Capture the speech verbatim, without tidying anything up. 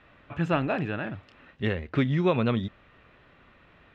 앞에서 한 거 아니잖아요. 예, 그 이유가 뭐냐면 이